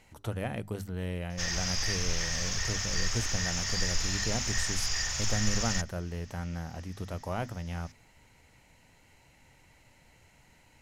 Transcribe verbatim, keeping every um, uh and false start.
aktorea, ekoizle lanak, ekoizpen lanak berak egitea, Pixies eta Nirvana taldeetan aritutakoak, baina